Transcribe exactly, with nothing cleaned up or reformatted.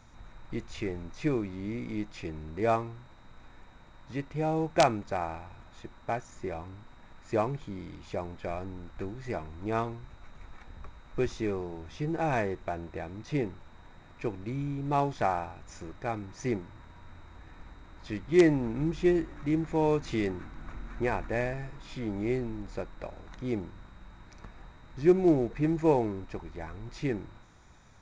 一凊手艺一凊亮，日挑甘蔗十八香，相喜相传独相娘。不受心爱半点情，祝你谋杀此甘心。一人毋识啉火情，惹得世人失道金。日暮偏逢逐阳晴。